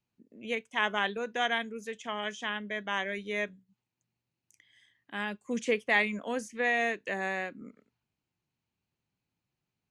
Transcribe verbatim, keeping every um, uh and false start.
یک تولد دارن روز چهارشنبه برای کوچکترین عضو